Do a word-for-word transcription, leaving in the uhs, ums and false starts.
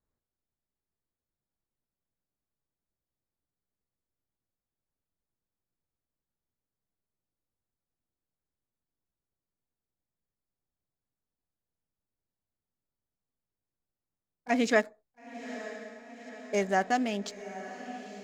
A gente vai. Exatamente.